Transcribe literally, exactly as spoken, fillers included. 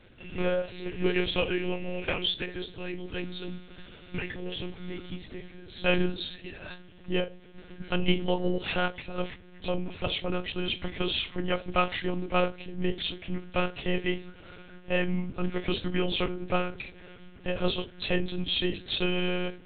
where you're starting on more kind of status label things and make all some Mickey status. Yeah, yeah. A neat little hack kind of done with this one actually is because when you have the battery on the back, it makes it kind of back heavy, um, and because the wheels are in the back, it has a tendency to